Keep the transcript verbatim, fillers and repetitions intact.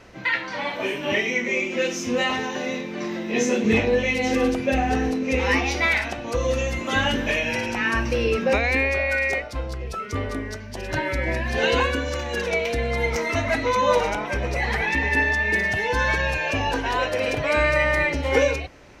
Maybe this life is a little baggage holding my hand. Happy birthday. Happy birthday.